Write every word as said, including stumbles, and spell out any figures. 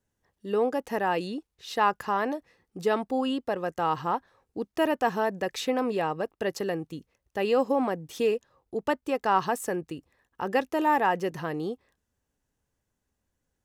लोङ्गथराई, शाखान जम्पुई पर्वताः उत्तरतः दक्षिणं यावत् प्रचलन्ति, तयोः मध्ये उपत्यकाः सन्ति, अगरतला राजधानी